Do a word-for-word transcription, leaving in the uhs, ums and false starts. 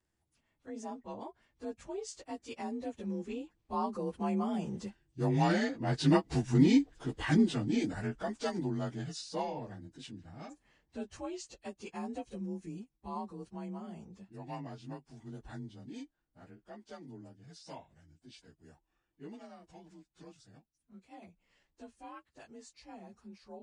For example, the twist at the end of the movie boggled my mind. 영화의 마지막 부분이 그 반전이 나를 깜짝 놀라게 했어 라는 뜻입니다. The twist at the end of the movie boggled my mind. 영화 마지막 부분의 반전이 나를 깜짝 놀라게 했어 라는 뜻이 되고요. 예문 하나 더 들어주세요. Okay. The fact that Miss Che controlled